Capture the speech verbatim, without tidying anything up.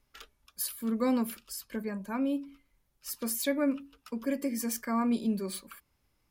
"Z furgonów z prowiantami spostrzegłem ukrytych za skałami indusów."